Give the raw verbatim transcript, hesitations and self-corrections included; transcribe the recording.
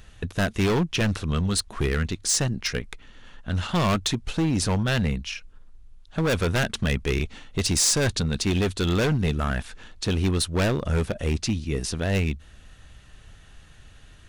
that the old gentleman was queer and eccentric, and hard to please or manage. However that may be, it is certain that he lived a lonely life till he was well over eighty years of age.